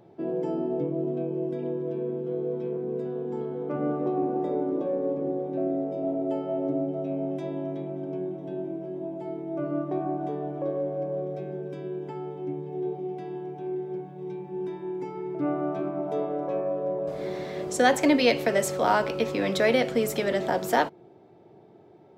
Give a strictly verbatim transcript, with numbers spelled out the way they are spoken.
So that's going to be it for this vlog. If you enjoyed it, please give it a thumbs up.